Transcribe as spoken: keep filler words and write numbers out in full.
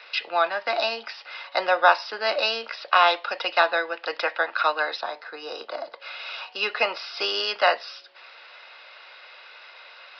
one of the eggs, and the rest of the eggs I put together with the different colors I created. You can see that's